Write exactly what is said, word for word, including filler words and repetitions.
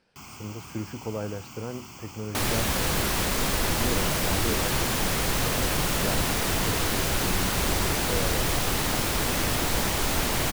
Aslında sürüşü kolaylaştıran teknolojiler